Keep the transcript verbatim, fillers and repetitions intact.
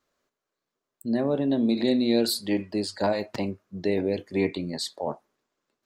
Never in a million years did this guy think they were creating a spot.